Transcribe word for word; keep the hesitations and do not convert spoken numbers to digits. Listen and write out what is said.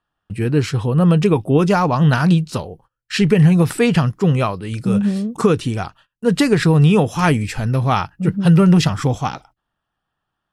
决的时候，那么这个国家往哪里走是变成一个非常重要的一个课题啊。嗯、那这个时候你有话语权的话，就很多人都想说话了。